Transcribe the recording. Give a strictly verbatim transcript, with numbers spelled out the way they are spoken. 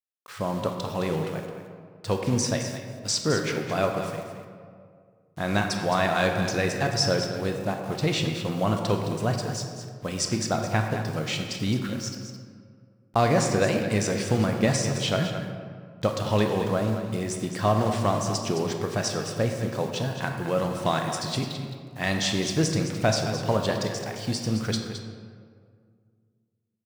from Doctor Holly Ordway, Tolkien's Faith, a spiritual biography. And that's why I opened today's episode with that quotation from one of Tolkien's letters, where he speaks about the Catholic devotion to the Eucharist. Our guest today is a former guest of the show. Doctor Holly Ordway is the Cardinal Francis George Professor of Faith and Culture at the Word on Fire Institute, and she is visiting Professor of Apologetics at Houston Christian.